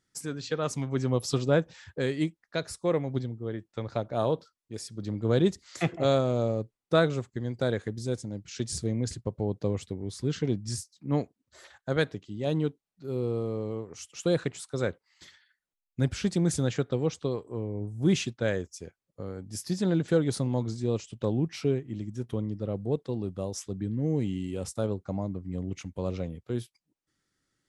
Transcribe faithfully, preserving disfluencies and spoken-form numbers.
В следующий раз мы будем обсуждать, и как скоро мы будем говорить Ten Hag out, если будем говорить. Также в комментариях обязательно пишите свои мысли по поводу того, что вы услышали. Ну, опять-таки, я не... Что я хочу сказать? Напишите мысли насчет того, что вы считаете, действительно ли Фергюсон мог сделать что-то лучше, или где-то он не доработал и дал слабину, и оставил команду в не лучшем положении. То есть